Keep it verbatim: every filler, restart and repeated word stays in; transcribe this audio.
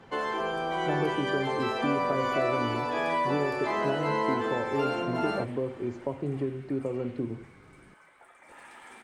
Number sequence is T five seven zero six nine three four A and date of birth is fourteenth June two thousand two.